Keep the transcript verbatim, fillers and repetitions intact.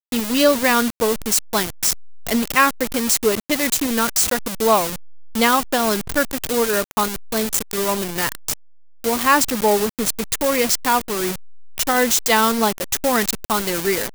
He wheeled round both his flanks, and the Africans, who had hitherto not struck a blow, now fell in perfect order upon the flanks of the Roman net, while Hasdrubal with his victorious cavalry charged down like a torrent upon their rear.